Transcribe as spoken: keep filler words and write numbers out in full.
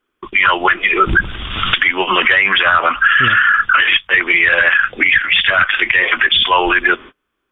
you know, when you we won the games out, and yeah. I just say we uh, we we started the game a bit slowly.